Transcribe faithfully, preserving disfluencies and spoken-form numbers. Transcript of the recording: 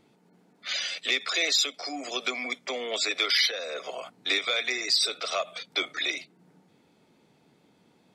Les prés se couvrent de moutons et de chèvres, les vallées se drapent de blé.